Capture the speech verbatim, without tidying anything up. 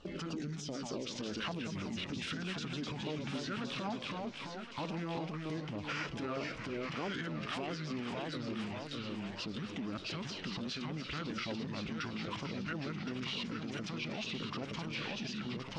Insights aus der Kammerjugend. Ich bin Felix und wir kommen heute ein sehr getraut. Adrian Redner, der, der gerade eben quasi so, quasi so, so mitgemerkt hat, dass ein bisschen um die Kleidung schaut in meinem Intro. Und in dem Moment, in dem ich den Fenster ausgedrückt habe, habe ich ausgedrückt.